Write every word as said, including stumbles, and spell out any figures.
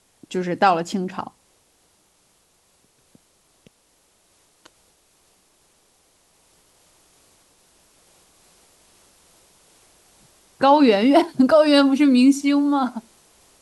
就是到了清朝。高圆圆，高圆圆不是明星吗？